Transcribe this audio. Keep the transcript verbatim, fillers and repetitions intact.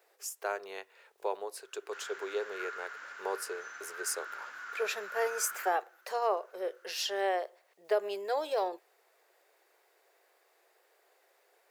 w stanie pomóc, czy potrzebujemy jednak mocy z wysoka? Proszę Państwa, to, że dominują